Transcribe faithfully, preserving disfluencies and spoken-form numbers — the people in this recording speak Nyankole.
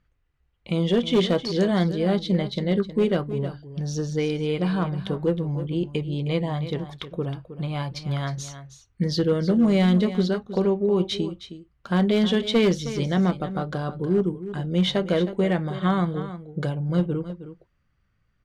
Enjoki ishatu z'erangi ya kinekye n'erikwiragura nizizereera aha mutwe gw'ebimuri ebyine erangi erikutukura n'eya kinyaatsi. Nizironda omweyangye kuza kukora obwoki kandi enjoki ezi ziine amapapa ga bururu, amaisho agarikwera mahango garimu ebiruku.